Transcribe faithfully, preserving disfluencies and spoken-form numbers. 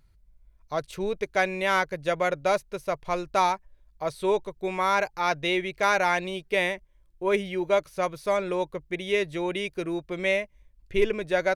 अछूत कन्याक जबरदस्त सफलता अशोक कुमार आ देविका रानीकेँ ओहि युगक सबसँ लोकप्रिय जोड़ीक रूपमे फिल्म जगतक मनमे स्थान दिलौलनि।